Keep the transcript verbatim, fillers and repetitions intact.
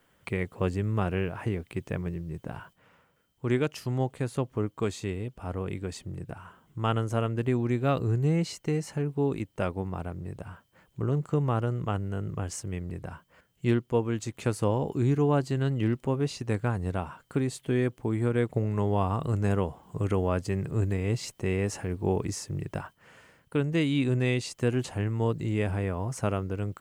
거짓말을 하였기 때문입니다. 우리가 주목해서 볼 것이 바로 이것입니다. 많은 사람들이 우리가 은혜의 시대에 살고 있다고 말합니다. 물론 그 말은 맞는 말씀입니다. 율법을 지켜서 의로워지는 율법의 시대가 아니라 그리스도의 보혈의 공로와 은혜로 의로워진 은혜의 시대에 살고 있습니다. 그런데 이 은혜의 시대를 잘못 이해하여 사람들은